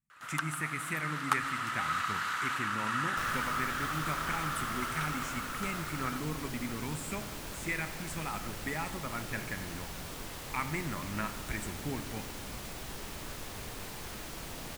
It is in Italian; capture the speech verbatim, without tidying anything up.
Ci disse che si erano divertiti tanto e che il nonno, dopo aver bevuto a pranzo due calici pieni fino all'orlo di vino rosso, si era appisolato beato davanti al camino. A me nonna prese un colpo.